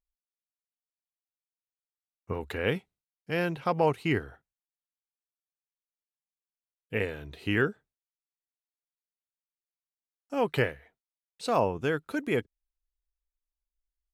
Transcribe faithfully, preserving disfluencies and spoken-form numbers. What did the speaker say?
Okay. And how about here? And here? Okay. So there could be a